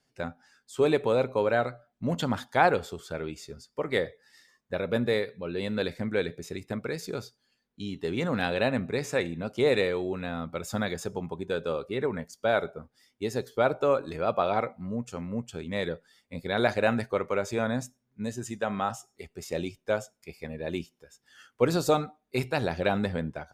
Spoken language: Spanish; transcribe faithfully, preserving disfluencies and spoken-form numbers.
suele poder cobrar mucho más caro sus servicios. ¿Por qué? De repente, volviendo al ejemplo del especialista en precios, y te viene una gran empresa y no quiere una persona que sepa un poquito de todo, quiere un experto. Y ese experto le va a pagar mucho, mucho dinero. En general, las grandes corporaciones necesitan más especialistas que generalistas. Por eso son estas las grandes ventajas.